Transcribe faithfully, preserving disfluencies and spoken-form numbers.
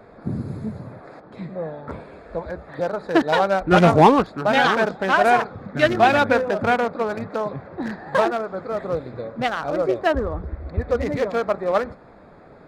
No, ya no sé, la van a... ¿Nos la jugamos? Van a perpetrar, van a perpetrar otro delito. Van a perpetrar otro delito. Venga, un chiste digo. Minuto dieciocho de partido, ¿vale?